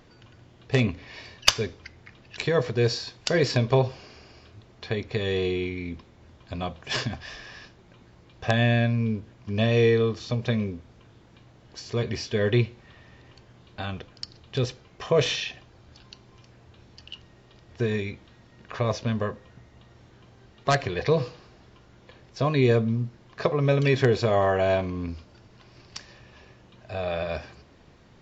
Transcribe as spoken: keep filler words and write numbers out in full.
ping. The cure for this, very simple. Take a an ob pen, nail, something slightly sturdy, and just push the cross member back a little. It's only a couple of millimeters or um, uh,